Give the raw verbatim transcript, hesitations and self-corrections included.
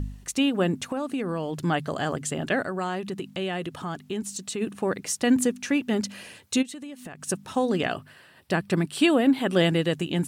when twelve-year-old Michael Alexander arrived at the A I DuPont Institute for extensive treatment due to the effects of polio. Doctor McEwen had landed at the institute